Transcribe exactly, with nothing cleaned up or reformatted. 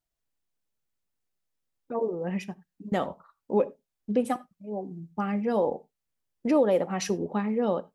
烧鹅是吧？No，我冰箱没有五花肉，肉类的话是五花肉，